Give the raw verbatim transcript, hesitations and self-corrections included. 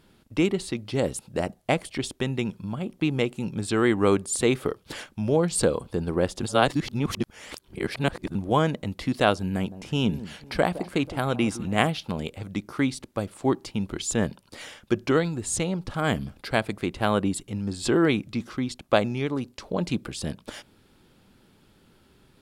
Data suggests that extra spending might be making Missouri roads safer, more so than the rest of society. One and two thousand nineteen, traffic fatalities nationally have decreased by fourteen percent. But during the same time, traffic fatalities in Missouri decreased by nearly twenty percent.